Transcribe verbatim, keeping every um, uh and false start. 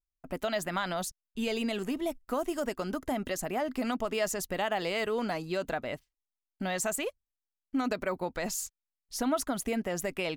apretones de manos y el ineludible código de conducta empresarial que no podías esperar a leer una y otra vez. ¿No es así? No te preocupes. Somos conscientes de que el